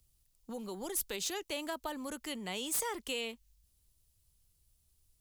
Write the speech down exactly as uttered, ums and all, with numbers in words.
உங்க ஊர் ஸ்பெஷல் தேங்காய் பால் முறுக்கு நைஸா இருக்கே.